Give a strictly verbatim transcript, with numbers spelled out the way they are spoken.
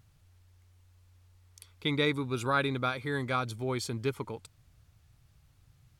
King David was writing about hearing God's voice in difficult